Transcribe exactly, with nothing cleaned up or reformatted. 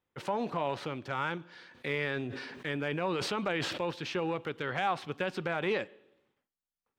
a phone call sometime, and and they know that somebody's supposed to show up at their house, but that's about it.